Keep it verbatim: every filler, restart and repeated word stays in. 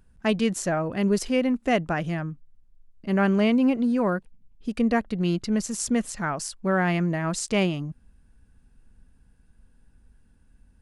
I did so, and was hid and fed by him. And on landing at New York, he conducted me to Missus Smith's house, where I am now staying.